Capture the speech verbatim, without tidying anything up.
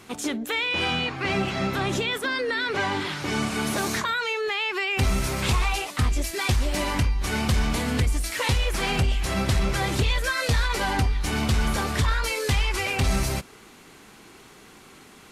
at your baby, but here's my number, so call me maybe. Hey, I just met you, and this is crazy, but here's my number, so call me maybe.